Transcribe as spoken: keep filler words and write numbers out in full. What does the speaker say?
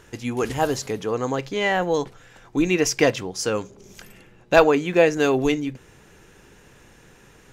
that you wouldn't have a schedule. And I'm like, yeah, well, we need a schedule. So that way you guys know when you